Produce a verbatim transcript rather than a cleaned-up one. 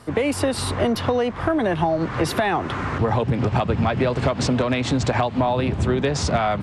basis until a permanent home is found. We're hoping the public might be able to come up with some donations to help Molly through this. Um,